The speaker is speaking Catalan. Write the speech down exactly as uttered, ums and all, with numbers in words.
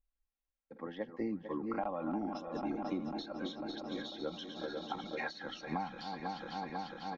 El projecte involucrava l'ús de biotips a les investigacions amb éssers humans.